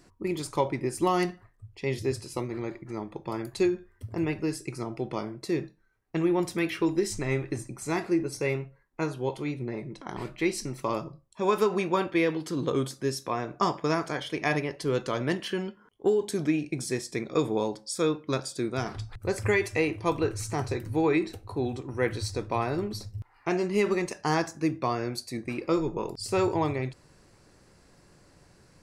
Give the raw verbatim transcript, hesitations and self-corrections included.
we can just copy this line, change this to something like example biome two, and make this example biome two. And we want to make sure this name is exactly the same as what we've named our JSON file. However, we won't be able to load this biome up without actually adding it to a dimension or to the existing overworld, so let's do that. Let's create a public static void called register biomes, and in here we're going to add the biomes to the overworld. So all I'm going to